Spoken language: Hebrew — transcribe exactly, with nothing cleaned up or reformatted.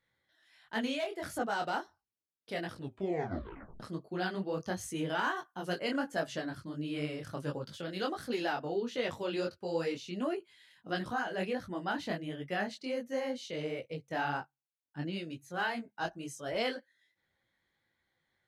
אני אהיה איתך סבבה, כי אנחנו פה, אנחנו כולנו באותה סירה, אבל אין מצב שאנחנו נהיה חברות. עכשיו, אני לא מכלילה, ברור שיכול להיות פה שינוי, אבל אני יכולה להגיד לך ממש שאני הרגשתי את זה, שאת ה... אני ממצרים, את מישראל,